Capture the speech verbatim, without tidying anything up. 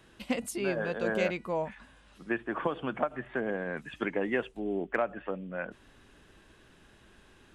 Έτσι ναι, με το ε, καιρικό. Δυστυχώς μετά τις, ε, τις πυρκαγιές που κράτησαν ε,